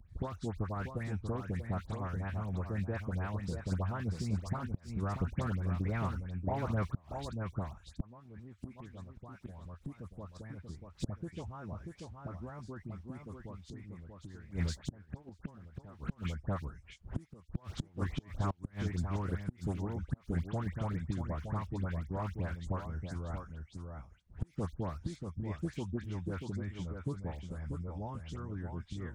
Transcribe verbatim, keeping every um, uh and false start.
Flux will provide fans both in Qatar and at home with in-depth analysis and behind-the-scenes content throughout the tournament and beyond, all at no cost. All at no cost. Among the new features on the platform are FIFA Flux Fantasy, official highlights, a groundbreaking FIFA Flux stadium experience, and total tournament coverage. FIFA Plus will shape how fans enjoy the FIFA World Cup in twenty twenty-two by complementing broadcast partners throughout. FIFA Plus, the official digital destination of football fandom that launched earlier this year.